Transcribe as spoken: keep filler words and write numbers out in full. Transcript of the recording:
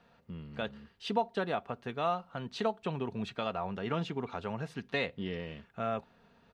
음. 그러니까 십억짜리 아파트가 한 칠억 정도로 공시가가 나온다. 이런 식으로 가정을 했을 때 예. 어,